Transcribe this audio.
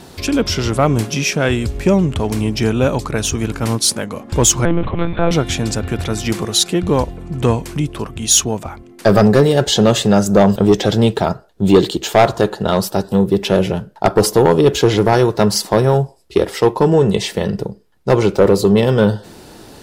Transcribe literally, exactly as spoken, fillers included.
W Kościele przeżywamy dzisiaj piątą niedzielę okresu wielkanocnego. Posłuchajmy komentarza księdza Piotra Zdziborskiego do liturgii słowa. Ewangelia przenosi nas do wieczernika, Wielki Czwartek na ostatnią wieczerzę. Apostołowie przeżywają tam swoją pierwszą komunię świętą. Dobrze to rozumiemy,